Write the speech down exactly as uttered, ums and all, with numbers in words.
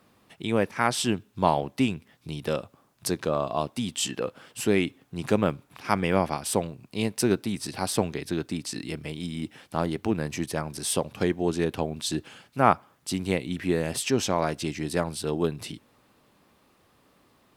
因为它是铆定你的这个呃地址的，所以你根本他没办法送，因为这个地址他送给这个地址也没意义，然后也不能去这样子送推播这些通知。那今天 E P N S 就是要来解决这样子的问题。